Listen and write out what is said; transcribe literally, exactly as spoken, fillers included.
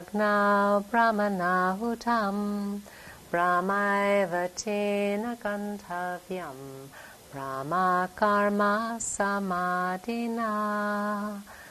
Agna Brahmana Hutam Brahmaivatena Gantavyam Brahma Karma Samadhina